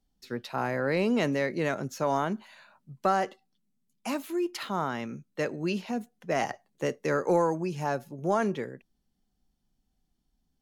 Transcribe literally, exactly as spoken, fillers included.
retiring and they're, you know, and so on. But every time that we have bet that there, or we have wondered